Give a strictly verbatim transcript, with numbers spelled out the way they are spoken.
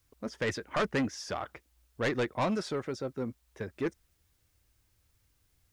let's face it, hard things suck, right? Like on the surface of them, to get